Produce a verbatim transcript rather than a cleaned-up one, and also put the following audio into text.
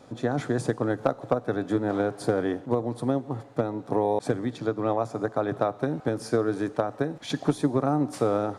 Iașiul este conectat cu toate regiunile țării. Vă mulțumim pentru serviciile dumneavoastră de calitate, pentru seriozitate și cu siguranță